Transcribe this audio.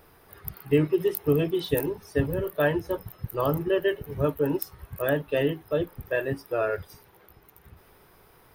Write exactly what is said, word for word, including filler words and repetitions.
Due to this prohibition, several kinds of non-bladed weapons were carried by palace guards.